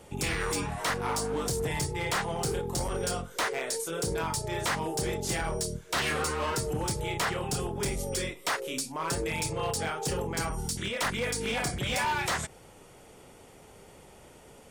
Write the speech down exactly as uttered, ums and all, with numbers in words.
empty. I was standing on the corner, had to knock this whole bitch out. Come on, boy, get your little wig split. Keep my name up out your mouth. Yep, yep, yep, yep.